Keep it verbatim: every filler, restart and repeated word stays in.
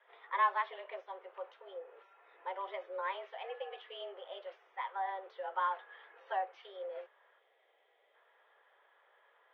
And I was actually looking for something for tweens. My daughter is nine, so anything between the age of seven to about thirteen is